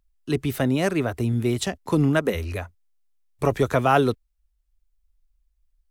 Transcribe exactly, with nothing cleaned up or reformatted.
L'Epifania è arrivata invece con una belga. Proprio a cavallo